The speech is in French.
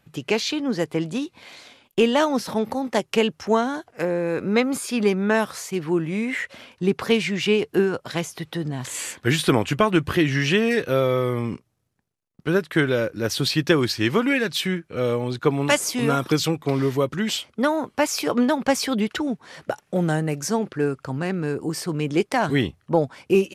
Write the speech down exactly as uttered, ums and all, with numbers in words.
été caché, nous a-t-elle dit. Et là, on se rend compte à quel point, euh, même si les mœurs évoluent, les préjugés, eux, restent tenaces. Ben justement, tu parles de préjugés... Euh... Peut-être que la, la société a aussi évolué là-dessus. Euh, on, comme on, on a l'impression qu'on le voit plus. Non, pas sûr. Non, pas sûr du tout. Bah, on a un exemple quand même au sommet de l'État. Oui. Bon, et